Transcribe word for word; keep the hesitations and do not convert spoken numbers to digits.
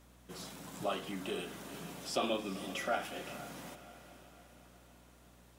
like you did, some of them in traffic.